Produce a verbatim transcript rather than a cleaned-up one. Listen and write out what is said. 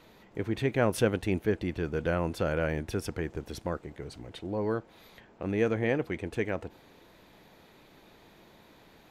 If we take out seventeen fifty to the downside, I anticipate that this market goes much lower. On the other hand, if we can take out the